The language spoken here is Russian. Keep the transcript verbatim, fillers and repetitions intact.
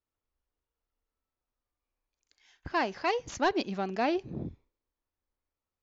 Хай-хай, с вами Ивангай.